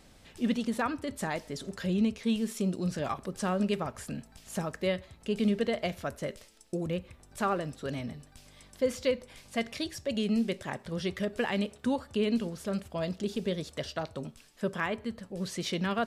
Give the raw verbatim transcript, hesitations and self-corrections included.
Über die gesamte Zeit des Ukraine-Krieges sind unsere Abozahlen gewachsen, sagt er gegenüber der F A Z, ohne Zahlen zu nennen. Fest steht, seit Kriegsbeginn betreibt Roger Köppel eine durchgehend russlandfreundliche Berichterstattung, verbreitet russische Narrative.